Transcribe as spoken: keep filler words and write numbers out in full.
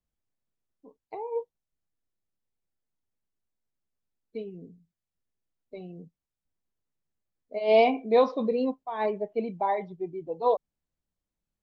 Sim, sim. É, meu sobrinho faz aquele bar de bebida doce.